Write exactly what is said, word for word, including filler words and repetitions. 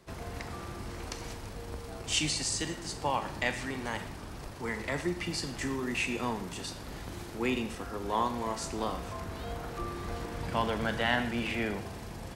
She used to sit at this bar every night, wearing every piece of jewelry she owned, just waiting for her long-lost love. Called her Madame Bijou.